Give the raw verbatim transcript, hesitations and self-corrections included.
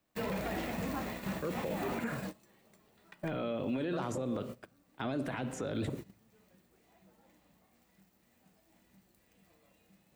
اه امال ايه اللي حصل لك؟ عملت حادثه ولا إيه؟